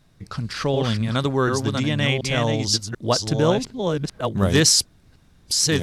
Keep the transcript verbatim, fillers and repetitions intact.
controlling. In other words, the D N A tells what to build. Right. This